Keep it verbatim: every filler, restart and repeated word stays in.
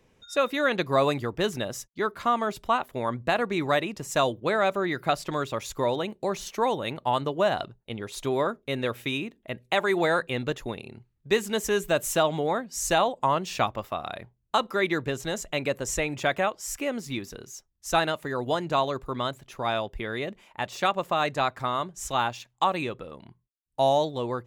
So if you're into growing your business, your commerce platform better be ready to sell wherever your customers are scrolling or strolling on the web, in your store, in their feed, and everywhere in between. Businesses that sell more sell on Shopify. Upgrade your business and get the same checkout Skims uses. Sign up for your one dollar per month trial period at shopify.com slash audioboom. All lowercase.